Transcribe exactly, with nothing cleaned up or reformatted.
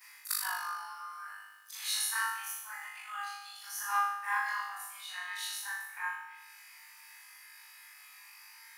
šestnáct měsíců je taky důležitý, to se vám ubránilo vlastně, že šestnáctkrát